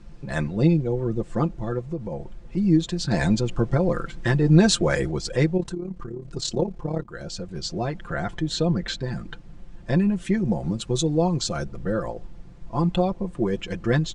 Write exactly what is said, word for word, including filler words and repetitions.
and leaning over the front part of the boat, he used his hands as propellers, and in this way was able to improve the slow progress of his light craft to some extent, and in a few moments was alongside the barrel, on top of which a drenched